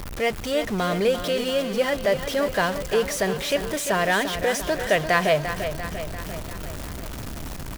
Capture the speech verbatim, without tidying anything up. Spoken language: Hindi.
प्रत्येक मामले के लिए यह तथ्यों का एक संक्षिप्त सारांश प्रस्तुत करता है।